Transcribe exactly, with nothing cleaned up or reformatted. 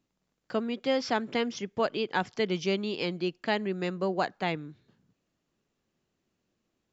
commuters sometimes report it after the journey and they can't remember what time